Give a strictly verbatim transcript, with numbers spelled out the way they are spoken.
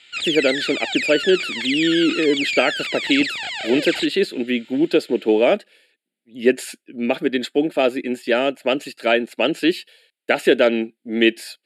Sich ja dann schon abgezeichnet, wie äh, stark das Paket grundsätzlich ist und wie gut das Motorrad. Jetzt machen wir den Sprung quasi ins Jahr zwanzig dreiundzwanzig, das ja dann mit